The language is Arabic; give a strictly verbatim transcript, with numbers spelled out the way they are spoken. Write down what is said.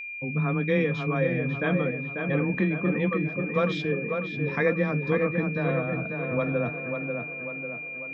وبهمجية شوية يعني فاهم. يعني ممكن يكون إيه، ما بيفكرش الحاجة دي هتضرك أنت ولا لأ.